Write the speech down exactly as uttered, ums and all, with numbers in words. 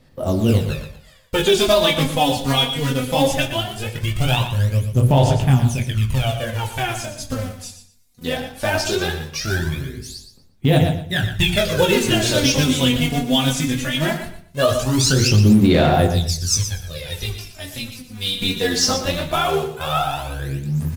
A little bit. But just about like the false broad or the false headlines that can be put out there, the, the false accounts that can be put out there, and how fast that spreads. Yeah, faster than true news. Yeah, yeah. Because what is that? Because like people want to see the train wreck. No, through social media, I think specifically. I think I think maybe there's something about uh,